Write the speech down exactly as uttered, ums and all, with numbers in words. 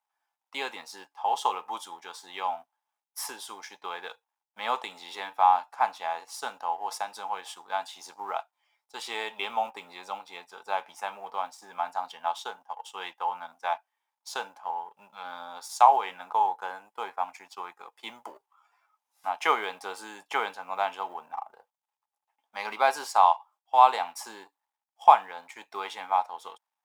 第二点是投手的不足，就是用次数去堆的，没有顶级先发，看起来胜投或三振会输，但其实不然。这些联盟顶级的终结者在比赛末段是蛮常捡到胜投，所以都能在胜投呃稍微能够跟对方去做一个拼搏。那救援则是救援成功，当然就是稳拿的。每个礼拜至少花两次换人去堆先发投手，